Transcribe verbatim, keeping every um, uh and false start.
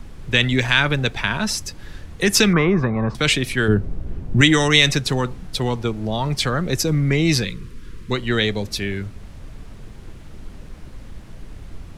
than you have in the past, it's amazing. And especially if you're reoriented toward toward the long term, it's amazing what you're able to